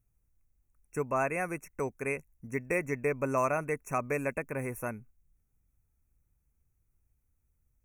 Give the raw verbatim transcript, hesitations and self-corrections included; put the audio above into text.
ਚੁਬਾਰਿਆਂ ਵਿੱਚ ਟੋਕਰੇ ਜਿੱਡੇ ਜਿੱਡੇ ਬਲੌਰਾਂ ਦੇ ਛਾਬੇ ਲਟਕ ਰਹੇ ਸਨ.